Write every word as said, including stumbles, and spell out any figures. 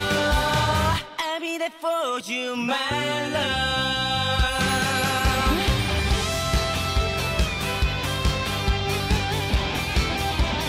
I'll be there for you, my love.